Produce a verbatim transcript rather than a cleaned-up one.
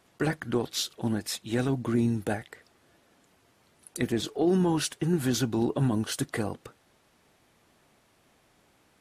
black dots on its yellow-green back. It is almost invisible amongst the kelp.